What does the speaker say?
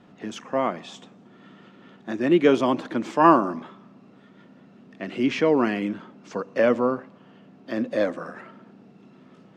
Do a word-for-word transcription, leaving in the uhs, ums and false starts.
his Christ. And then he goes on to confirm, and he shall reign forever and ever.